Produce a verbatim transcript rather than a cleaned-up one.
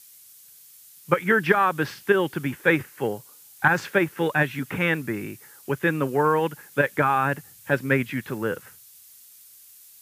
But your job is still to be faithful, as faithful as you can be within the world that God has made you to live.